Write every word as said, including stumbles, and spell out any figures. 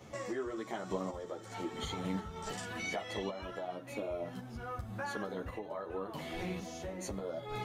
we were really kind of blown away by the Tape Machine. Got to learn about uh, some of their cool artwork and some of the